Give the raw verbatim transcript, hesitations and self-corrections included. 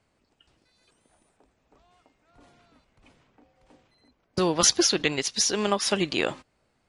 So, was bist du denn jetzt? Bist du immer noch Solidier?